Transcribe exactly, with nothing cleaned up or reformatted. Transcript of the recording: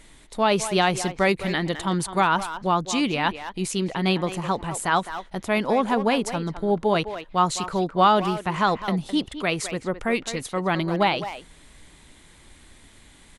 Twice the ice had broken under Tom's grasp, while Julia, who seemed unable to help herself, had thrown all her weight on the poor boy, while she called wildly for help and heaped Grace with reproaches for running away.